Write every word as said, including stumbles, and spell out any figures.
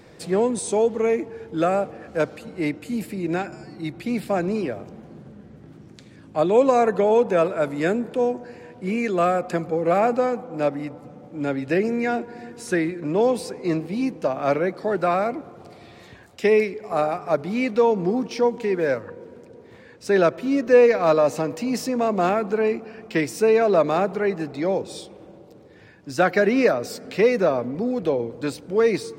Sobre la Epifanía. A lo largo del Adviento y la temporada navideña se nos invita a recordar que ha habido mucho que ver. Se le pide a la Santísima Madre que sea la Madre de Dios. Zacarías queda mudo después